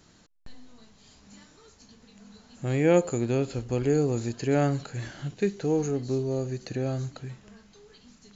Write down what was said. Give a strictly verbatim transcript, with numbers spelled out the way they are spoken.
а я когда то болела ветрянкой а ты тоже была ветрянкой